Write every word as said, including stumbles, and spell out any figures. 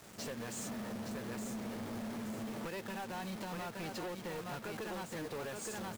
地点です。これからダーニーターンマークいち号艇高倉が先頭です。